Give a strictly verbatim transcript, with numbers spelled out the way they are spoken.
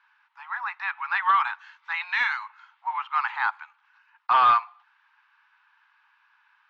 They really did. When they wrote it, they knew what was going to happen. Um,